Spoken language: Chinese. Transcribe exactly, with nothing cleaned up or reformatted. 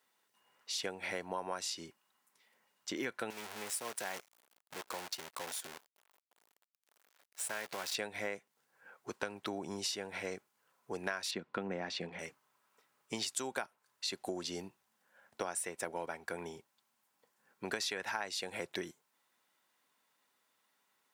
城下满满是一个光年远的所在，要讲一个故事。三个大城下，有长途圆城下，有蓝色光丽仔城下。因是主角，是巨人，大细十五万光年。毋过小塔的城下对。